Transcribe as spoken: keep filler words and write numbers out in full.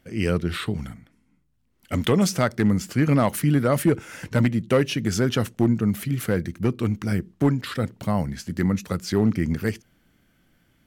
Erde schonen. Am Donnerstag demonstrieren auch viele dafür, damit die deutsche Gesellschaft bunt und vielfältig wird und bleibt. Bunt statt braun ist die Demonstration gegen rechts.